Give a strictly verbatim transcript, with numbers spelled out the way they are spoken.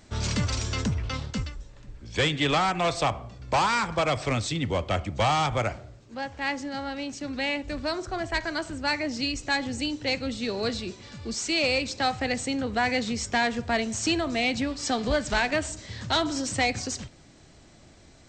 Vem de lá a nossa Bárbara Francine. Boa tarde, Bárbara. Boa tarde novamente, Humberto. Vamos começar com as nossas vagas de estágios e empregos de hoje. O C E E está oferecendo vagas de estágio para ensino médio, são duas vagas, ambos os sexos